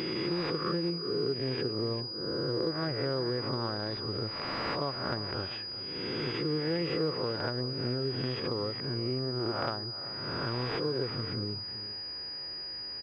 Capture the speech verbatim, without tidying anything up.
pretty good as a girl. I held with my eyes with a off-time touch. She was very cheerful at having never been restored, and even at the time, and was so different from me.